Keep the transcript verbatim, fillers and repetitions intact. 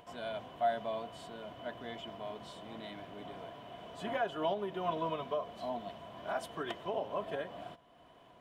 Uh, fire boats, uh, recreation boats, you name it, we do it. So you guys are only doing aluminum boats? Only. That's pretty cool, okay.